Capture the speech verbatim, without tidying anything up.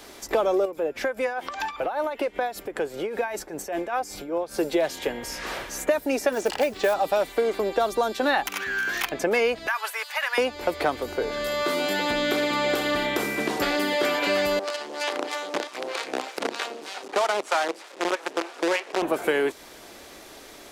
It's got a little bit of trivia, but I like it best because you guys can send us your suggestions. Stephanie sent us a picture of her food from Dove's Luncheonette, and to me, that was the epitome of comfort food. Go outside and look at the great comfort food.